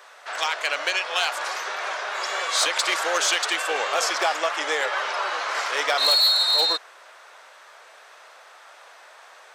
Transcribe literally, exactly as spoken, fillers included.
Clock at a minute left. sixty-four sixty-four. Huskies got lucky there. They got lucky. Over.